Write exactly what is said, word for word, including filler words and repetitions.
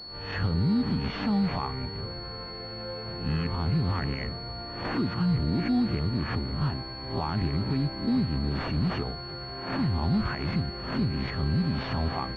成绩稍仿。一八六二年，四川泸州盐务署案，华联辉魏母行酒，在茅台郡建立成绩稍仿。